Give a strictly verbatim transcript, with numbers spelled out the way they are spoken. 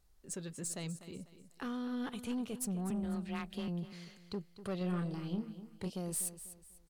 sort of the same for you? Uh, I think it's more nerve-wracking to put it online because